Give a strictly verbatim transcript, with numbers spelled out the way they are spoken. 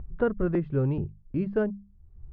ఉత్తరప్రదేశ్లోని ఈశాన్య